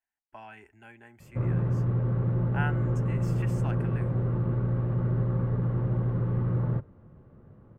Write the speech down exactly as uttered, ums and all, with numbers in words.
by No Name Studios, and it's just like a little